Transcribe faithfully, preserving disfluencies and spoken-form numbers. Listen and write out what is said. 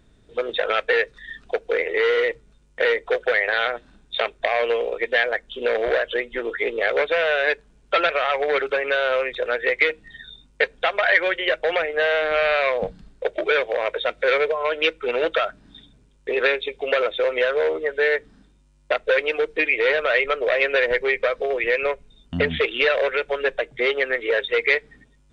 Mencionate Copuere, Copuena, San Pablo, que te la Quino, Eugenia, cosa tan raro, pero también así que estamos ego ya como imagina ocurre a pesar pero que cuando ni minuta debe circunvalación y algo de la peña multividea ahí cuando vayan del ejecutivo gobierno enseguida o responde pequeña en el día así que